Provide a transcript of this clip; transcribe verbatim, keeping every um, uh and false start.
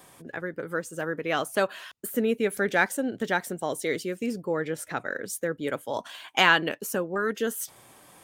everybody versus everybody else. So Synethia, for Jackson, the Jackson Falls series, you have these gorgeous covers. They're beautiful. And so we're just